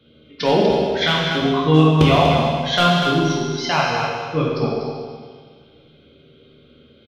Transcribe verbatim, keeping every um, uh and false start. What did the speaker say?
轴筒珊瑚科表孔珊瑚属下的一个种。